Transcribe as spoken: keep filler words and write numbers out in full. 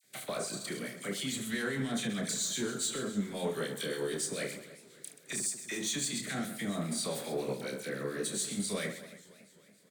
Buzz is doing. Like, he's very much in like a sort of mode right there where it's like, it's it's just, he's kind of feeling himself a little bit there, where it just seems like